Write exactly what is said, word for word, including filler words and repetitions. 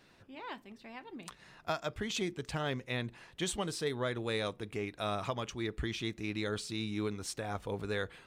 Yeah, thanks for having me. Uh, appreciate the time, and just want to say right away out the gate uh, how much we appreciate the A D R C, you and the staff over there.